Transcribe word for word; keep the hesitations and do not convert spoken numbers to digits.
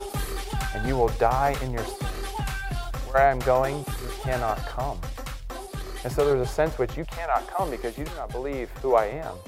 and you will die in your sin. Where I am going, you cannot come. And so there's a sense which you cannot come because you do not believe who I am.